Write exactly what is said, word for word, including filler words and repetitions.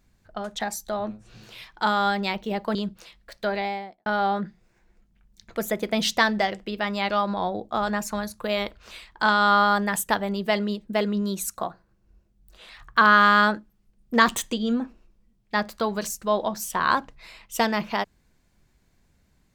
často uh, nejakých ako ktoré uh, v podstate ten štandard bývania Rómov uh, na Slovensku je uh, nastavený veľmi, veľmi nízko. A nad tým, nad tou vrstvou osád sa nachádza